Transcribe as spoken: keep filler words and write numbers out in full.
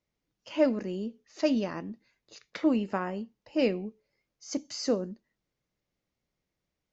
cewri, ffeian, clwyfau, puw, sipswn